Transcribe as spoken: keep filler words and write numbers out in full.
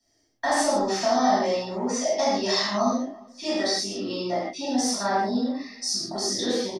أصب fama-inu ad yeḥmeḍ tiḍersiwin timesɣanin seg uzref n